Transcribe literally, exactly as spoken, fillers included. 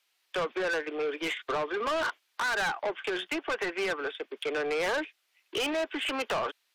το οποίο να δημιουργήσει πρόβλημα, άρα οποιοσδήποτε διάβλος επικοινωνίας είναι επιθυμητός.